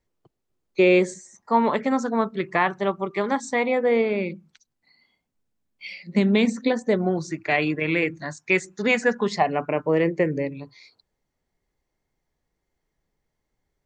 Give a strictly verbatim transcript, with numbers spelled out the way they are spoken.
que es como, es que no sé cómo explicártelo, porque es una serie de, de mezclas de música y de letras, que es- tú tienes que escucharla para poder entenderla.